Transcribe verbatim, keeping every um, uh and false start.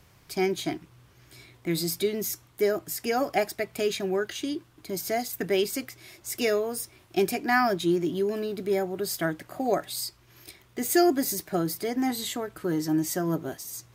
tension. There's a student skill, skill expectation worksheet to assess the basic skills and technology that you will need to be able to start the course. The syllabus is posted, and there's a short quiz on the syllabus.